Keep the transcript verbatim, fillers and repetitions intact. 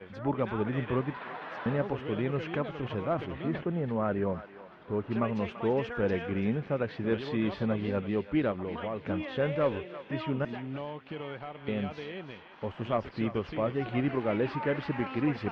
Πετσμπούργο αποτελεί την πρώτη σημαίνει αποστολή ενός κάψους εδάφους τον Ιανουάριο. Το όχημα γνωστό ως Peregrine θα ταξιδεύσει σε ένα γιγαντιαίο πύραυλο Vulcan Centaur της United Nations. Ωστόσο αυτή η προσπάθεια έχει ήδη προκαλέσει κάποιες επικρίσεις